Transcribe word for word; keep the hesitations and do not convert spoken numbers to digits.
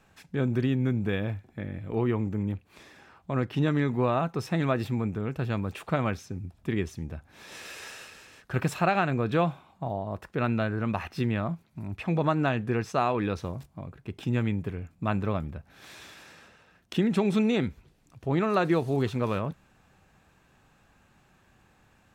면들이 있는데. 예, 오용등님. 오늘 기념일과 또 생일 맞으신 분들 다시 한번 축하의 말씀 드리겠습니다. 그렇게 살아가는 거죠. 어, 특별한 날들을 맞으며 음, 평범한 날들을 쌓아 올려서 어, 그렇게 기념인들을 만들어갑니다. 김종수님, 보이는 라디오 보고 계신가 봐요.